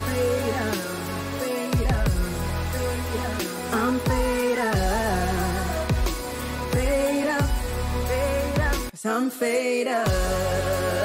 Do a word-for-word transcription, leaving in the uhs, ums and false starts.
I'm fade up, fade up, fade up, 'cause I'm fade up.